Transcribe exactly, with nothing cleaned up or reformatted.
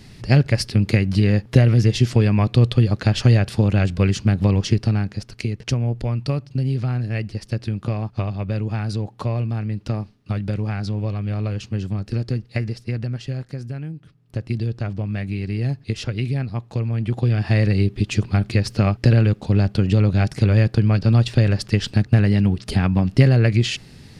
Elkezdtünk egy tervezési folyamatot, hogy akár saját forrásból is megvalósítanánk ezt a két csomópontot, de nyilván egyeztetünk a, a, a beruházókkal, mármint a nagy beruházóval, ami a Lajos Mezsvonat illetve, hogy egyrészt érdemes elkezdenünk, tehát időtávban megéri-e, és ha igen, akkor mondjuk olyan helyre építsük már ki ezt a terelőkorlátos gyalogátkelő helyet, hogy majd a nagy fejlesztésnek ne legyen útjában. Jelenleg is